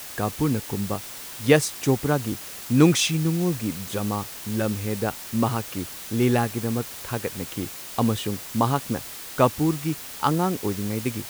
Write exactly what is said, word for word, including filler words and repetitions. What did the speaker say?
ꯀꯥꯄꯨꯔꯅ ꯀꯨꯝꯕ ꯌꯁ ꯆꯣꯄ꯭ꯔꯥꯒꯤ ꯅꯨꯡꯁꯤ ꯅꯨꯡꯑꯣꯜꯒꯤ ꯗ꯭ꯔꯃꯥ ꯂꯝꯍꯦꯗ ꯃꯍꯥꯛꯀꯤ ꯂꯤꯂꯥꯒꯤꯗꯃꯛ ꯊꯥꯒꯠꯅꯈꯤ ꯑꯃꯁꯨꯡ ꯃꯍꯥꯛꯅ ꯀꯥꯄꯨꯔꯒꯤ ꯑꯉꯥꯡ ꯑꯣꯏꯔꯤꯉꯩꯗꯒꯤ